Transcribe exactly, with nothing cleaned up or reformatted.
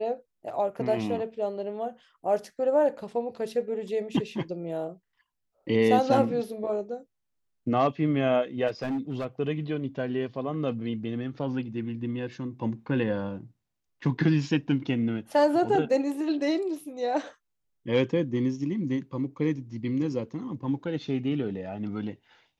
E, Hmm. arkadaşlarla planlarım var. Artık böyle var ya kafamı kaça böleceğimi şaşırdım ya. E, Sen ne sen yapıyorsun bu arada? ne yapayım ya? Ya sen uzaklara gidiyorsun, İtalya'ya falan da be- benim en fazla gidebildiğim yer şu an Pamukkale ya. Çok kötü hissettim kendimi. Sen O zaten da Denizli değil misin ya? evet, evet, Denizliliyim. De, Pamukkale de dibimde zaten ama Pamukkale şey değil öyle yani böyle.